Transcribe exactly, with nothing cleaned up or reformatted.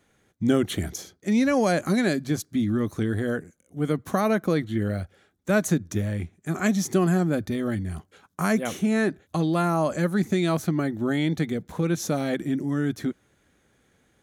No chance. And you know what? I'm going to just be real clear here. With a product like Jira, that's a day. And I just don't have that day right now. I yep. can't allow everything else in my brain to get put aside in order to